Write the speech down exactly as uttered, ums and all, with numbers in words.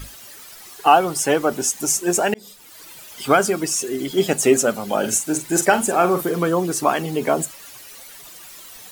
Album selber, das, das ist eigentlich, ich weiß nicht, ob ich's, ich, ich erzähle es einfach mal. Das, das, das ganze Album für Immer Jung, das war eigentlich eine ganz